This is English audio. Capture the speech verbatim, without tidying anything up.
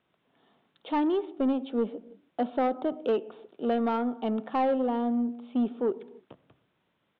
Chinese Spinach with Assorted Eggs Lemang and Kai Lan Seafood